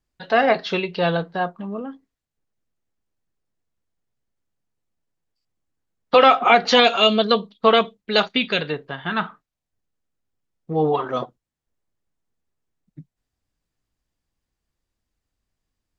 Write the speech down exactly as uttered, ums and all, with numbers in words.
पता है एक्चुअली क्या लगता है आपने बोला? थोड़ा अच्छा अ, मतलब थोड़ा प्लफी कर देता है ना, वो बोल रहा हूँ।